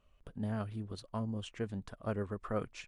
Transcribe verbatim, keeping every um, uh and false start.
But now he was almost driven to utter reproach.